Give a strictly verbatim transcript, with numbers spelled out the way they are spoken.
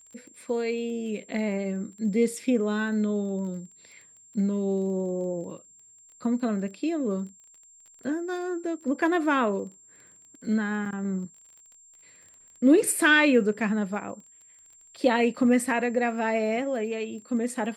Foi, eh, desfilar no no como que é o nome daquilo? Na na do no carnaval, na no ensaio do carnaval, que aí começaram a gravar ela, e aí começaram a